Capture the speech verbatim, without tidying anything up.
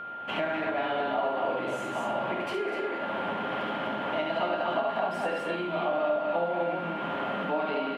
carrying around all this uh, bacteria. And how, how comes that in our own body